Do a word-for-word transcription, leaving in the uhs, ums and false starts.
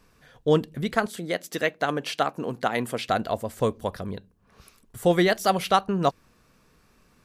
Und wie kannst du jetzt direkt damit starten und deinen Verstand auf Erfolg programmieren? Bevor wir jetzt aber starten, noch